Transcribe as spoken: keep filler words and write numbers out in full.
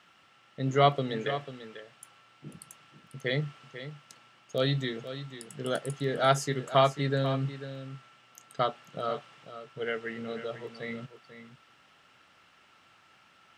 and drop them in and there. Drop them in there. Okay, okay. That's all you do. That's all you do. It'll, if you ask you to copy them, copy them, cop, uh, uh, whatever you know, whatever the whole you know, thing. The whole thing.